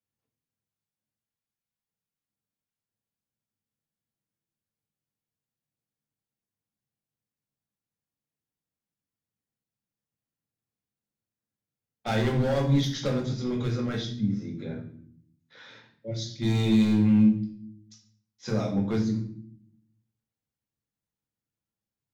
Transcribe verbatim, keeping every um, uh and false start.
Ah, eu hobbies gostava de fazer uma coisa mais física. Acho que, hum, sei lá, uma coisa.